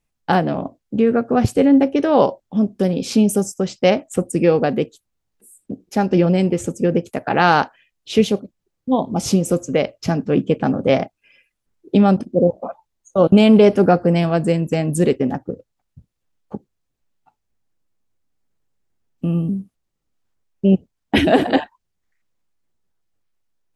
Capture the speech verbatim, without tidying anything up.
あの、留学はしてるんだけど、本当に新卒として卒業ができ、ちゃんとよねんで卒業できたから、就職も、まあ、新卒でちゃんと行けたので、今のところ、そう、年齢と学年は全然ずれてなく、こうん。うん